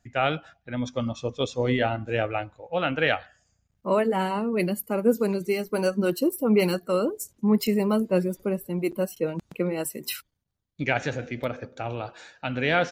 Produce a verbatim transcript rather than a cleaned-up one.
Digital. Tenemos con nosotros hoy a Andrea Blanco. Hola, Andrea. Hola, buenas tardes, buenos días, buenas noches también a todos. Muchísimas gracias por esta invitación que me has hecho. Gracias a ti por aceptarla. Andrea